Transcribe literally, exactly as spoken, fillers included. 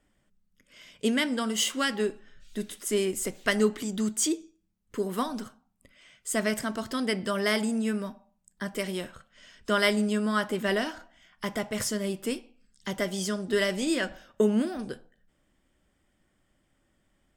Et même dans le choix de, de toute ces, cette panoplie d'outils pour vendre, ça va être important d'être dans l'alignement intérieur, dans l'alignement à tes valeurs, à ta personnalité, à ta vision de la vie, au monde.